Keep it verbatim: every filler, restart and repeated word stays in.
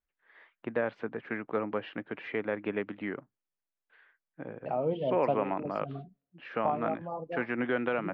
Giderse de çocukların başına kötü şeyler gelebiliyor. Ee, Ya öyle Zor tabii zamanlar. mesela Şu an hani bayramlarda çocuğunu gönderemezsin